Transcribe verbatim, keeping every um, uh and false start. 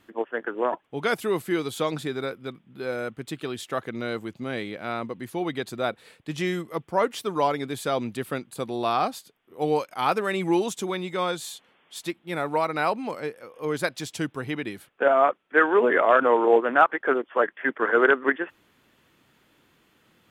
people think as well. We'll go through a few of the songs here that, that uh, particularly struck a nerve with me. Um, but before we get to that, did you approach the writing of this album different to the last? Or are there any rules to when you guys stick, you know, write an album? Or, or is that just too prohibitive? Uh, there really are no rules, and not because it's like too prohibitive. We just